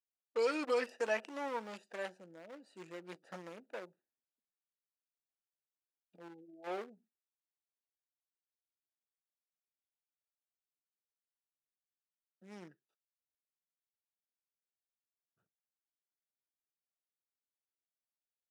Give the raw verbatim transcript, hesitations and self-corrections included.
Ei, mas será que não, não estressa não esse jogo também, pô? O WoW? Hum,